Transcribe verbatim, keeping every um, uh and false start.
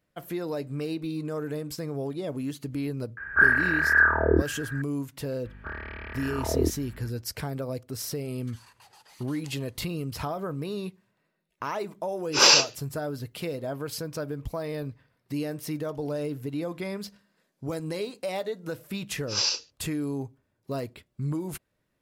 I feel like maybe Notre Dame's thinking, well, yeah, we used to be in the Big East. Let's just move to the A C C because it's kind of like the same region of teams. However, me, I've always thought since I was a kid, ever since I've been playing the N C double A video games, when they added the feature to like move,